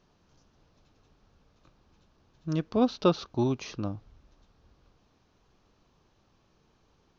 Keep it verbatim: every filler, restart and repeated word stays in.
мне просто скучно